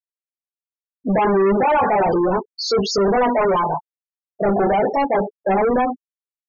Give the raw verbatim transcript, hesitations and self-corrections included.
Damunt de la galeria s'observa la teulada, recoberta de teula